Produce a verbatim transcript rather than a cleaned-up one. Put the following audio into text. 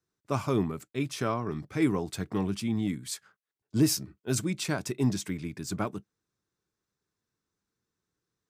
the home of H R and payroll technology news. Listen as we chat to industry leaders about the